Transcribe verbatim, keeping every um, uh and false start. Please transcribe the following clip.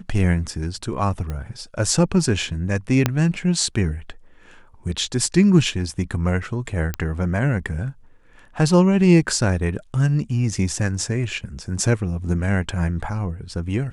appearances to authorize a supposition that the adventurous spirit, which distinguishes the commercial character of America, has already excited uneasy sensations in several of the maritime powers of Europe.